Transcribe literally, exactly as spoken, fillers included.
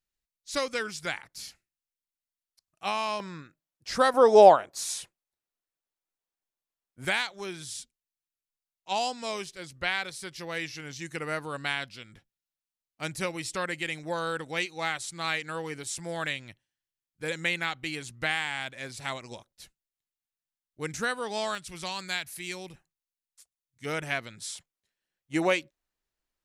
So there's that. Um, Trevor Lawrence. That was almost as bad a situation as you could have ever imagined until we started getting word late last night and early this morning that it may not be as bad as how it looked. When Trevor Lawrence was on that field, good heavens. You wait